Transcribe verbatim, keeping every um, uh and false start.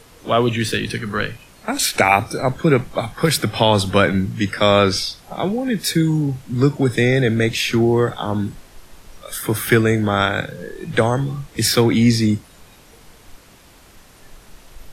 Why would you say you took a break? I stopped. I put a, I pushed the pause button because I wanted to look within and make sure I'm fulfilling my dharma. It's so easy